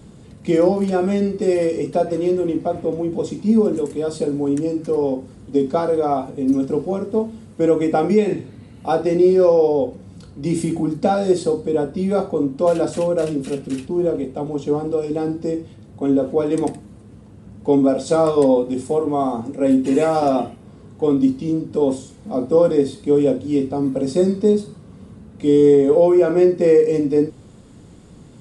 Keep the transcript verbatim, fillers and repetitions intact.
que obviamente está teniendo un impacto muy positivo en lo que hace al movimiento de carga en nuestro puerto, pero que también ha tenido dificultades operativas con todas las obras de infraestructura que estamos llevando adelante, con la cual hemos conversado de forma reiterada con distintos actores que hoy aquí están presentes, que obviamente entendemos